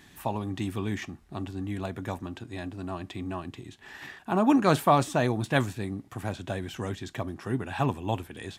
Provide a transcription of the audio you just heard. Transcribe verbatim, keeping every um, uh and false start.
following devolution under the new Labour government at the end of the nineteen nineties. And I wouldn't go as far as to say almost everything Professor Davis wrote is coming true, but a hell of a lot of it is.